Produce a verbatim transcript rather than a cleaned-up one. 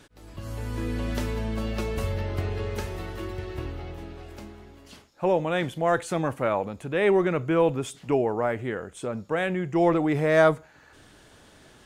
Hello, my name is Mark Sommerfeld, and today we're going to build this door right here. It's a brand new door that we have.